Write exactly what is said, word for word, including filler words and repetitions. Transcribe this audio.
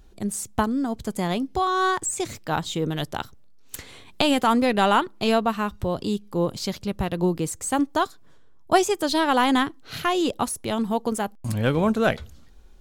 en spennende oppdatering på cirka tjue minutter. Jeg heter Annbjørg Dalland, jeg jobber her på I K O Kirkelig Pedagogisk Senter, og jeg sitter ikke her alene. Hei, Asbjørn Håkonseth. Ja, god morgen til deg.